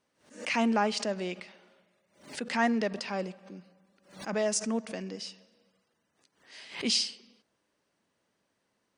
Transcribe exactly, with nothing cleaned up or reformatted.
Kein leichter Weg, für keinen der Beteiligten, aber er ist notwendig. Ich